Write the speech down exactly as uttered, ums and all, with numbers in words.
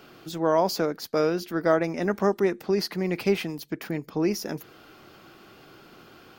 were also exposed regarding inappropriate police communications between police and